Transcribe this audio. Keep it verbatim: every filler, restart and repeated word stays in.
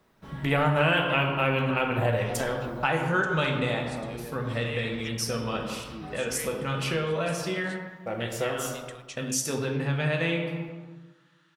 Beyond that, I'm I'm in, I'm in headache town. I hurt my neck from headbanging so much at a Slipknot show last year. That makes sense. And still didn't have a headache.